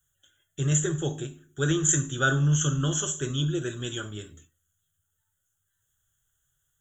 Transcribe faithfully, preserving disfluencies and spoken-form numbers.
En este enfoque puede incentivar un uso no sostenible del medio ambiente.